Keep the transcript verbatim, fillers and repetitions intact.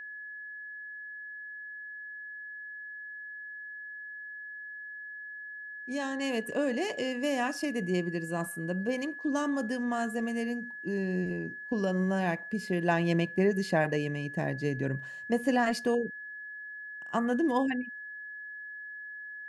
Yani evet öyle e, veya şey de diyebiliriz aslında. Benim kullanmadığım malzemelerin e, kullanılarak pişirilen yemekleri dışarıda yemeyi tercih ediyorum. Mesela işte o, anladın mı? O hani